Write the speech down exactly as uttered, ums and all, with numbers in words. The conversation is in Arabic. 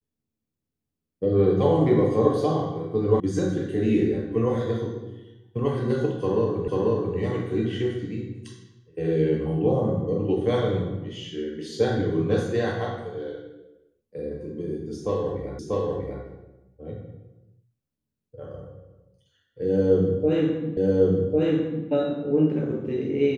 آآ طبعًا بيبقى قرار صعب كون الواحد بالذات في الcareer يعني كون الواحد ياخد كون الواحد ياخد قرار إنه قرار إنه يعمل career shift دي آآ موضوع برضه فعلًا مش مش سهل والناس ليها حق آآ ت ب تستغرب يعني تستغرب يعني فاهم؟ آه. آمم، طيب آمم طيب أنت وأنت كنت إيه